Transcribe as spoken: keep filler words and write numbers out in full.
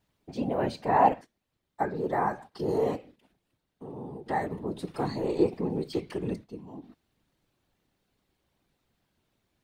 जी नमस्कार। अभी रात के टाइम हो चुका है, एक मिनट में चेक कर लेती हूँ।